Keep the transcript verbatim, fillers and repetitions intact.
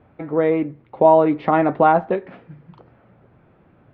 grade quality China plastic.